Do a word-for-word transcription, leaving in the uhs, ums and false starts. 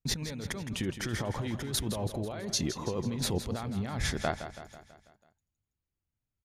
性恋的证据至少可以追溯到古埃及和美索不达米亚时代。